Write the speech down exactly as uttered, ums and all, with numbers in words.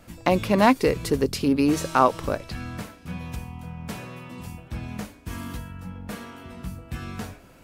and connect it to the T V's output.